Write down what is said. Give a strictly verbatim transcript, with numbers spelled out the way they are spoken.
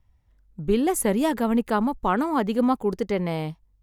பில்ல சரியா கவனிக்காம பணம் அதிகமா குடுத்துட்டேனே.